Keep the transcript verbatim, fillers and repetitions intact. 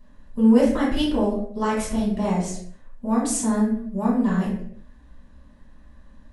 When with my people, like Spain best, warm sun, warm night,